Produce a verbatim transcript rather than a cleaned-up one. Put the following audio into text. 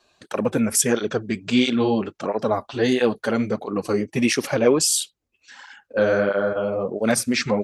الاضطرابات النفسية اللي كانت بتيجي له، الاضطرابات العقلية والكلام ده كله، فبيبتدي يشوف هلاوس آآ وناس مش